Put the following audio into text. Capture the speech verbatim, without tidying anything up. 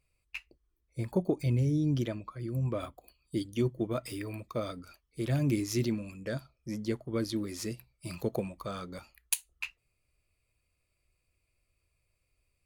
Enkoko eneeyingira mu kayumba ako ejja okuba ey'omukaaga era ng'eziri munda zijja kuba ziweze enkoko mukaaga.